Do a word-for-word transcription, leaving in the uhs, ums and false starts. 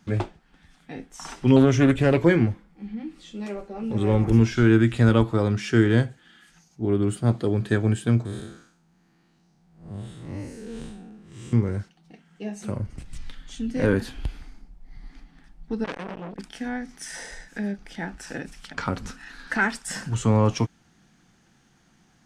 Ne? Evet. Bunu o zaman şöyle bir kenara koyayım mı? Hı hı. Şunlara bakalım. O zaman bunu şöyle bir kenara koyalım. Şöyle. Burada dursun. Hatta bunu telefonun üstüne mi koyalım? Böyle. Yazın. Tamam. Şimdi evet. Bu da bir kart. Ee, kart. Evet. Kart. Kart. Kart. Bu sonralar çok